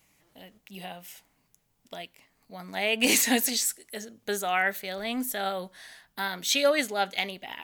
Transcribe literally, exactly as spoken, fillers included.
uh, you have like one leg, so it's just a bizarre feeling. So um, she always loved any bag.